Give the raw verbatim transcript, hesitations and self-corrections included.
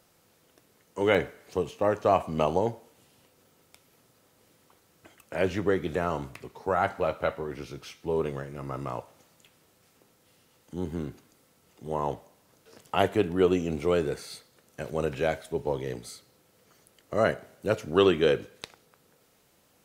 Okay, so it starts off mellow. As you break it down, the cracked black pepper is just exploding right now in my mouth. Mm-hmm. Wow. I could really enjoy this at one of Jack's football games. All right, that's really good.